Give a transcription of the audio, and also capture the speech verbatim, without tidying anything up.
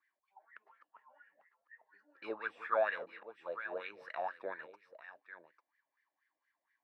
It was shredded like Lay's after Lay's after